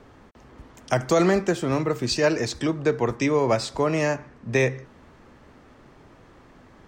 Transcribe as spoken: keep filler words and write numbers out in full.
Actualmente su nombre oficial es Club Deportivo Baskonia de